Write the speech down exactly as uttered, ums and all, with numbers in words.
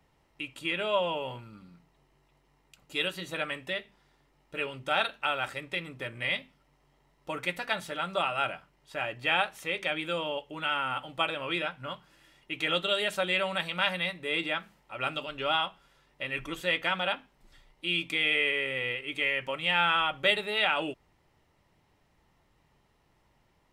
Y quiero... Quiero sinceramente preguntar a la gente en internet por qué está cancelando a Dara. O sea, ya sé que ha habido una, un par de movidas, ¿no? Y que el otro día salieron unas imágenes de ella hablando con Joao en el cruce de cámara y que, y que ponía verde a U.